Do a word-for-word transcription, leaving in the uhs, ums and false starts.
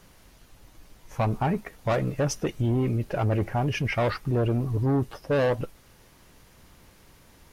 Van Eyck war in erster Ehe mit der amerikanischen Schauspielerin Ruth Ford.